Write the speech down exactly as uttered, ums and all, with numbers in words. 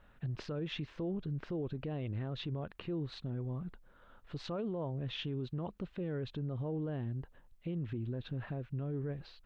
And so she thought and thought again how she might kill Snow White, for so long as she was not the fairest in the whole land, envy let her have no rest.